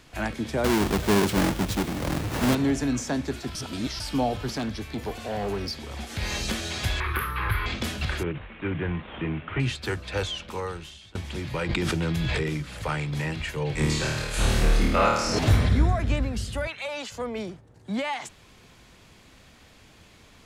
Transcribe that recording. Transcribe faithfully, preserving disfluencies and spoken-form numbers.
And I can tell you that there is rampant cheating going on. When there's an incentive to teach, a small percentage of people always will. Could students increase their test scores simply by giving them a financial incentive? You are getting straight A's from me. Yes.